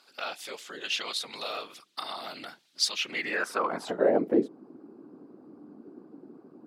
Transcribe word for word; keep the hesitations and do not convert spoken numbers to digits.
uh, feel free to show us some love on social media. So Instagram, Facebook.